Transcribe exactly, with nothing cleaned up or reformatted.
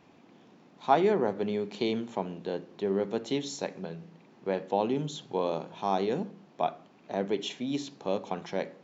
higher revenue came from the derivatives segment where volumes were higher but average fees per contract